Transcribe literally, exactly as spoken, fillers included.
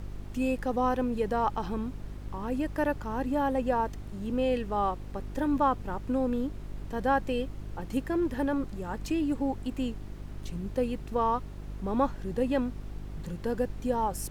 प्रत्येकवारं यदा अहम् आयकरकार्यालयात् ईमेल् वा पत्रं वा प्राप्नोमि, तदा ते अधिकं धनं याचेयुः इति चिन्तयित्वा मम हृदयं द्रुतगत्या स्पन्दति।